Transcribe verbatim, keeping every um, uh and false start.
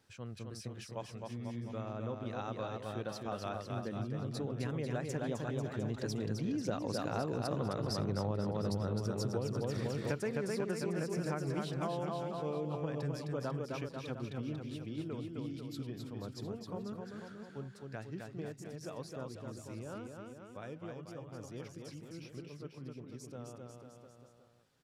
schon so ein bisschen gesprochen über Lobbyarbeit für das Fahrrad in Berlin und so. Und wir haben ja gleichzeitig auch angekündigt, dass wir in dieser Ausgabe uns auch nochmal ein bisschen genauer damit auseinandersetzen wollen. Tatsächlich ist es so, dass ich in den letzten Tagen mich auch nochmal intensiver damit beschäftigt habe, wie ich wähle und wie ich zu den Informationen komme. Und da hilft mir jetzt diese Ausgabe hier sehr, weil wir uns nochmal sehr spezifisch mit unserer Kollegin Esther